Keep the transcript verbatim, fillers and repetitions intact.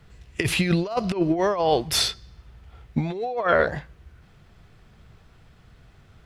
if you love the world more